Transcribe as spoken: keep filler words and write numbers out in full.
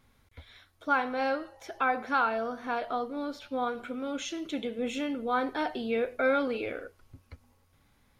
Plymouth Argyle had almost won promotion to Division One a year earlier.